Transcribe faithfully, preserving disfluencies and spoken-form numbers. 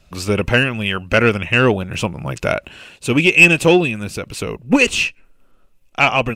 that apparently are better than heroin or something like that. So we get Anatoly in this episode, which I'll bring